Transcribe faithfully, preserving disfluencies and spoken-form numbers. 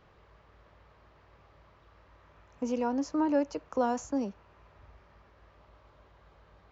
зеленый самолетик классный